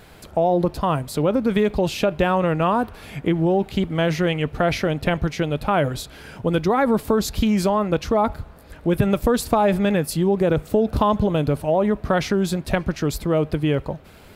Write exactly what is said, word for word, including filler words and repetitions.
all the time. So whether the vehicle is shut down or not, it will keep measuring your pressure and temperature in the tires. When the driver first keys on the truck, within the first five minutes, you will get a full complement of all your pressures and temperatures throughout the vehicle.